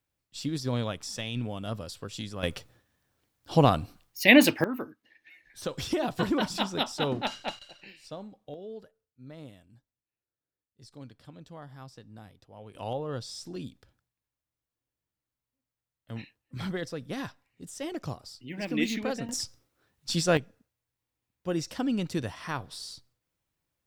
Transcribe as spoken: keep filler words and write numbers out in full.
she was the only like sane one of us where she's like, hold on. Santa's a pervert. So yeah, pretty much she's like, so some old man is going to come into our house at night while we all are asleep. And my parents like, yeah, it's Santa Claus. You don't have an issue with that? She's like, but he's coming into the house.